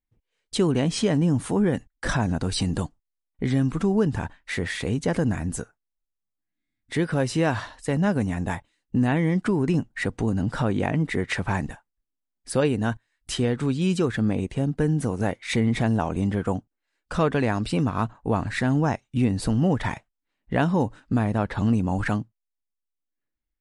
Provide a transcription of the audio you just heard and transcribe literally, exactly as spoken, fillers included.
就连县令夫人看了都心动，忍不住问他是谁家的男子。只可惜啊，在那个年代，男人注定是不能靠颜值吃饭的。所以呢，铁柱依旧是每天奔走在深山老林之中，靠着两匹马往山外运送木柴，然后买到城里谋生。